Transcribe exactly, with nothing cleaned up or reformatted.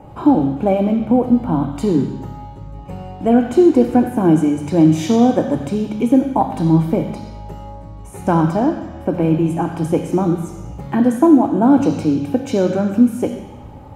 Hole play an important part too. There are two different sizes to ensure that the teat is an optimal fit. Starter for babies up to six months and a somewhat larger teat for children from six